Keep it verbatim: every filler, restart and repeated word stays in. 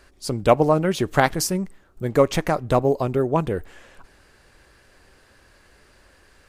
some double unders, you're practicing, then go check out Double Under Wonder.